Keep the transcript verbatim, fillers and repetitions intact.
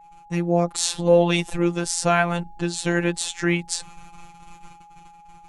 They walked slowly through the silent, deserted streets.